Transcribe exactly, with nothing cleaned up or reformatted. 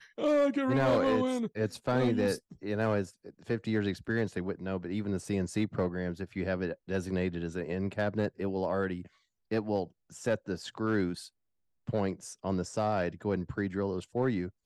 Oh, I can you know, it's, it's funny that, you know, as fifty years experience, they wouldn't know, but even the C N C programs, if you have it designated as an end cabinet, it will already, it will set the screws points on the side, go ahead and pre-drill those for you.